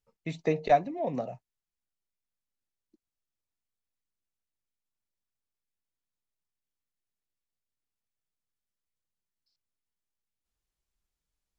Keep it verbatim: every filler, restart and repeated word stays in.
Hiç denk geldi mi onlara?